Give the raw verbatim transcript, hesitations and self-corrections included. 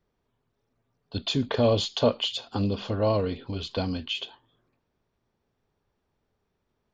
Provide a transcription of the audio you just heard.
The two cars touched and the Ferrari was damaged.